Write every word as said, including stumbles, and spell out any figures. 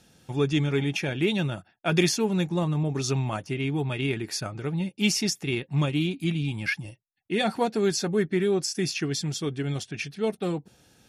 Владимира Ильича Ленина, адресованный главным образом матери его Марии Александровне и сестре Марии Ильинишне, и охватывает собой период с тысяча восемьсот девяносто четвёртого